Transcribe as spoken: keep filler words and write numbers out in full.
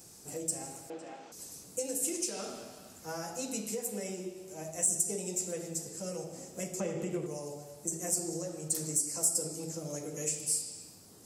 I hate to add. In the future, uh, E B P F may, uh, as it's getting integrated into the kernel, may play a bigger role as it will let me do these custom in-kernel aggregations.